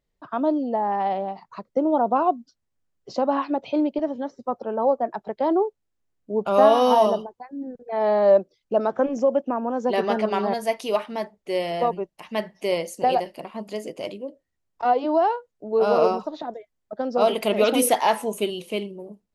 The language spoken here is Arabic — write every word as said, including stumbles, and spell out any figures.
عمل آه، حاجتين ورا بعض شبه احمد حلمي كده في نفس الفتره، اللي هو كان افريكانو، وبتاع اه، لما كان آه، لما كان ظابط مع منى زكي لما كان مع كان منى زكي واحمد آه، ظابط. احمد آه، اسمه لا ايه ده، لا، كان احمد رزق تقريبا. ايوه، و- اه و- اه ومصطفى شعبان، فكان اه، اللي ظابط، كانوا كان بيقعدوا اسمه ايه؟ يسقفوا في الفيلم.